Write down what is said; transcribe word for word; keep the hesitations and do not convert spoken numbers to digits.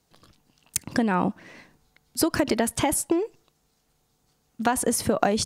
Genau. So könnt ihr das testen. Was ist für euch